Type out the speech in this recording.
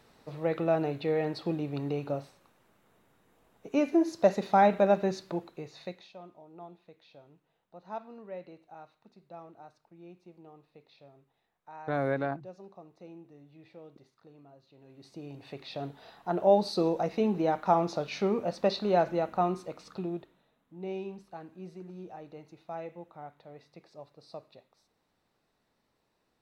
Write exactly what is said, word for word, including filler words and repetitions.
of regular Nigerians who live in Lagos. It isn't specified whether this book is fiction or non-fiction, but having read it, I've put it down as creative non-fiction, as it doesn't contain the usual disclaimers, you know, you see in fiction. And also, I think the accounts are true, especially as the accounts exclude names and easily identifiable characteristics of the subjects.